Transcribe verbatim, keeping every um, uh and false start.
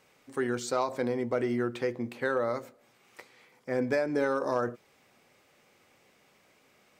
for yourself and anybody you're taking care of. And then there are